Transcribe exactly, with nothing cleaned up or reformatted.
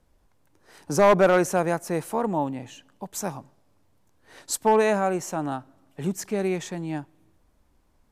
Zaoberali sa viacej formou než obsahom. Spoliehali sa na ľudské riešenia